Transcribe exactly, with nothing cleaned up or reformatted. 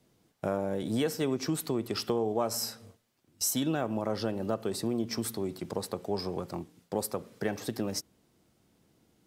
Если вы чувствуете, что у вас сильное обморожение, да, то есть вы не чувствуете просто кожу в этом, просто прям чувствительность